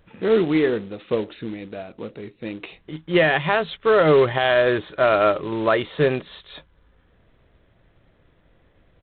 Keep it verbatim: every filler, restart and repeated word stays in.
Very weird, the folks who made that, what they think. Yeah, Hasbro has uh, licensed